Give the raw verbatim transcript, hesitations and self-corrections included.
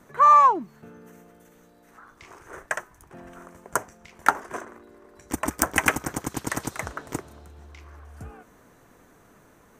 Comb.